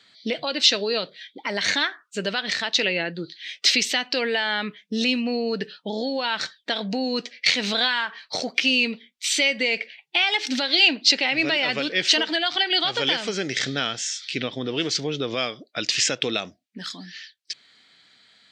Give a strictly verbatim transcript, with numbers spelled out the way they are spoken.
לעוד אפשרויות. הלכה זה דבר אחד של היהדות, תפיסת עולם, לימוד, רוח, תרבות, חברה, חוקים, צדק, אלף דברים שקיימים אבל, ביהדות אבל איפה, שאנחנו לא יכולים לראות אבל אותם. אבל איפה זה נכנס? כאילו אנחנו מדברים בסופו של דבר על תפיסת עולם. נכון.